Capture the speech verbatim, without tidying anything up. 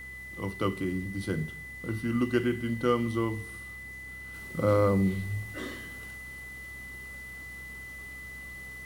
of Tauke descent. If you look at it in terms of um,